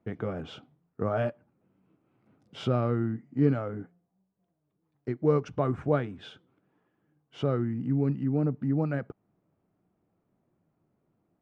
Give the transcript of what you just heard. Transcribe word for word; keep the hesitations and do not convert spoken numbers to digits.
it, guys, right? So, you know, it works both ways. So you want you want to you want that